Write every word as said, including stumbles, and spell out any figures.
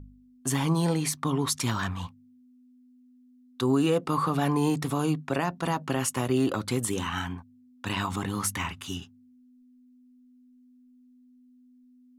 Zhnili spolu s telami. Tu je pochovaný tvoj pra-pra-prastarý otec Ján, prehovoril Starký.